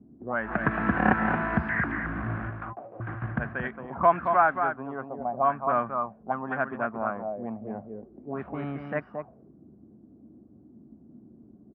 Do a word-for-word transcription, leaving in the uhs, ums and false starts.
Right. I say home track is the nearest of my home, so I'm really happy that I win here. With the sec